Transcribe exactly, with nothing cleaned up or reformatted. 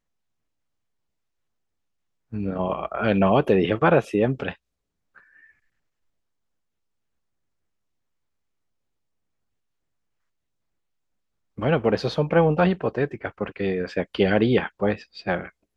No, eh, no, te dije para siempre. Bueno, por eso son preguntas hipotéticas, porque, o sea, ¿qué harías, pues? O sea,